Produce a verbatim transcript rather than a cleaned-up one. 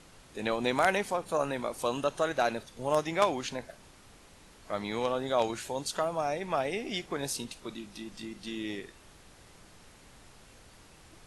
Entendeu? O Neymar nem fala, fala Neymar, falando da atualidade, né? O Ronaldinho Gaúcho, né, cara? Pra mim o Ronaldinho Gaúcho foi um dos caras mais, mais ícone, assim, tipo, de... de, de, de...